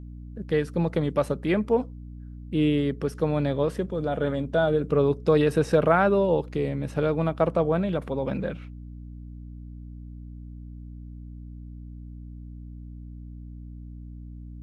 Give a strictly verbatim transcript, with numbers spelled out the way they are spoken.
que es como que mi pasatiempo. Y pues como negocio, pues la reventa del producto ya esté cerrado o que me salga alguna carta buena y la puedo vender.